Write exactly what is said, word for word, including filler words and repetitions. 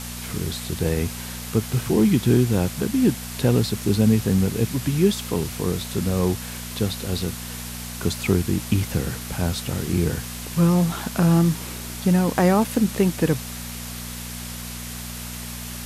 for us today. But before you do that, maybe you'd tell us if there's anything that it would be useful for us to know just as it goes through the ether past our ear. Well, um, you know, I often think that a